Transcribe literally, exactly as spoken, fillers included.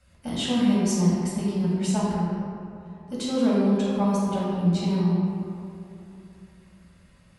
At Shoreham Snack was thinking of her supper. The children looked across the darkening channel.